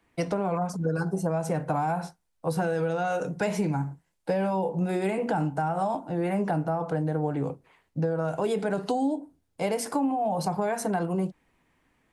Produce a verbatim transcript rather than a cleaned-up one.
que todo lo hablas hacia adelante y se va hacia atrás. O sea, de verdad, pésima. Pero me hubiera encantado, me hubiera encantado aprender voleibol. De verdad. Oye, pero tú eres como, o sea, juegas en algún equipo.